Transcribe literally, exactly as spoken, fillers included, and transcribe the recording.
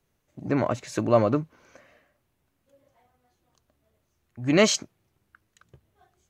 Değil mi? Açıkçası bulamadım. Güneş